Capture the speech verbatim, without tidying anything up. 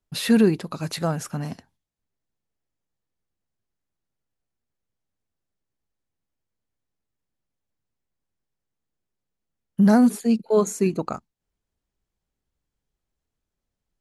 種類とかが違うんですかね。軟水、硬水とか。